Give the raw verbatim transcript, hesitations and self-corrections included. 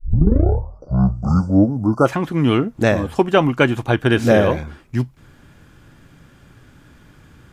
미국 물가 상승률, 네. 어, 소비자 물가지수 발표됐어요. 네. 육